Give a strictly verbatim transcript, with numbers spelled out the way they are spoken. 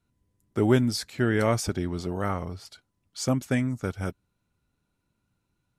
The wind's curiosity was aroused. Something that had